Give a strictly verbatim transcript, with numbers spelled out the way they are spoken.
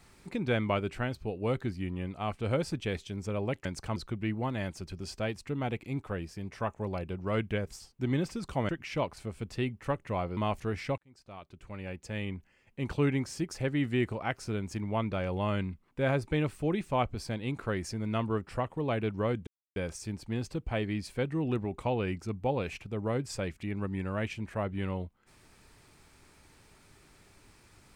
Condemned by the Transport Workers Union after her suggestions that elections could be one answer to the state's dramatic increase in truck-related road deaths. The minister's comment strict shocks for fatigued truck drivers after a shocking start to twenty eighteen, including six heavy vehicle accidents in one day alone. There has been a forty-five percent increase in the number of truck-related road deaths since Minister Pavey's federal Liberal colleagues abolished the Road Safety and Remuneration Tribunal.